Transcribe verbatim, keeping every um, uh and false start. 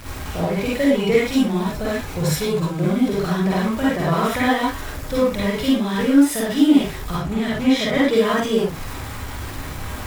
Political leader की मौत पर उसके गुंडों ने दुकानदारों पर दबाव डाला तो डर के मारे उन सभी ने अपने अपने शटर गिरा दिए।